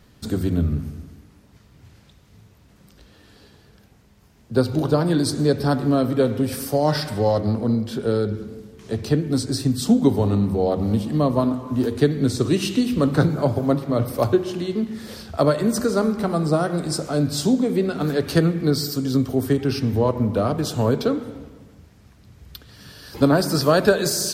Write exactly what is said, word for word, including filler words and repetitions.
gewinnen. Das Buch Daniel ist in der Tat immer wieder durchforscht worden und äh, Erkenntnis ist hinzugewonnen worden. Nicht immer waren die Erkenntnisse richtig, man kann auch manchmal falsch liegen, aber insgesamt kann man sagen, ist ein Zugewinn an Erkenntnis zu diesen prophetischen Worten da bis heute. Dann heißt es weiter, es